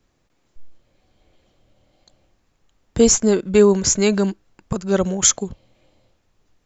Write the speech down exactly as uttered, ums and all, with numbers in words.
песня белым снегом под гармошку